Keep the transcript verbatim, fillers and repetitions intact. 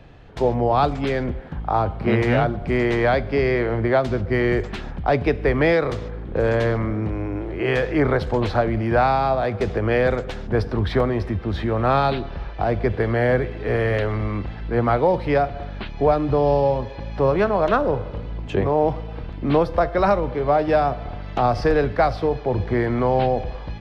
como alguien a que, uh-huh. al que hay que, digamos, del que hay que temer eh, irresponsabilidad, hay que temer destrucción institucional, hay que temer eh, demagogia, cuando todavía no ha ganado. Sí. No, no está claro que vaya a hacer el caso porque no